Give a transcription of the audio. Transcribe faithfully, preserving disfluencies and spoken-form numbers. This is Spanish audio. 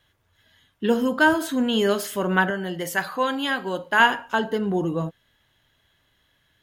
Los ducados unidos formaron el de Sajonia-Gotha-Altenburgo.